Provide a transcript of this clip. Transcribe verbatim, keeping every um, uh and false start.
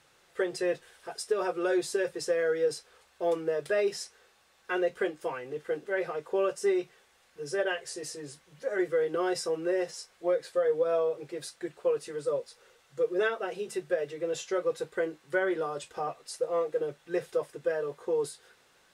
printed, still have low surface areas on their base, and they print fine. They print very high quality. The Z-axis is very, very nice on this, works very well and gives good quality results. But without that heated bed, you're going to struggle to print very large parts that aren't going to lift off the bed or cause